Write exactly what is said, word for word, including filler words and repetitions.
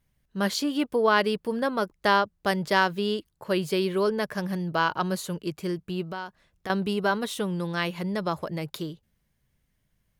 ꯃꯁꯤꯒꯤ ꯄꯨꯋꯥꯔꯤ ꯄꯨꯝꯅꯃꯛꯇ ꯄꯟꯖꯥꯕꯤ ꯈꯣꯏꯖꯩꯔꯣꯜꯅ ꯈꯪꯍꯟꯕ ꯑꯃꯁꯨꯡ ꯏꯊꯤꯜ ꯄꯤꯕ ꯇꯝꯕꯤꯕ ꯑꯃꯁꯨꯡ ꯅꯨꯡꯉꯥꯏꯍꯟꯅꯕ ꯍꯣꯠꯅꯈꯤ꯫